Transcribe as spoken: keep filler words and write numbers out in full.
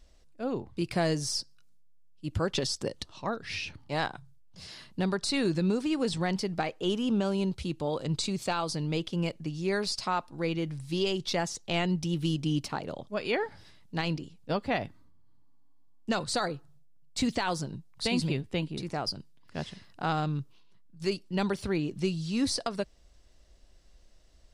Oh. Because he purchased it. Harsh. Yeah. Number two, the movie was rented by eighty million people in two thousand, making it the year's top-rated V H S and D V D title. What year? ninety. Okay. No, sorry. two thousand. Excuse Thank me. you. Thank you. two thousand. Gotcha. Um, the number three, the use of the